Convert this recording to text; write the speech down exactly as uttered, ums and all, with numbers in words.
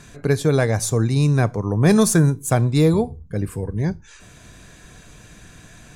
El precio de la gasolina, por lo menos en San Diego, California,